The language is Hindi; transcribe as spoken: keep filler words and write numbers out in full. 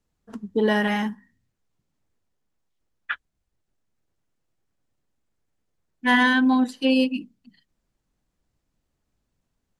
पॉपुलर है। मैं मोस्टली